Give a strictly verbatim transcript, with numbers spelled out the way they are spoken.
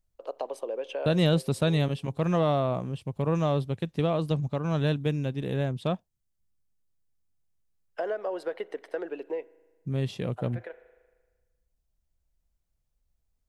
هتقطع بصل يا باشا ثانية يا اسطى، و... ثانية، مش مكرونة بقى، مش مكرونة سباكيتي بقى، قصدك مكرونة اللي هي البنة دي الأقلام صح؟ قلم او سباكيت بتتعمل بالاثنين. ماشي اه على كمل. فكره